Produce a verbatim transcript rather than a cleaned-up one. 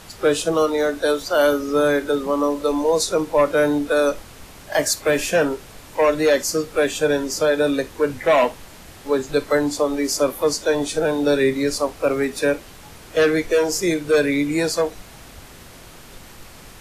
expression on your test, as uh, it is one of the most important uh, expression for the excess pressure inside a liquid drop, which depends on the surface tension and the radius of curvature. Here we can see if the radius of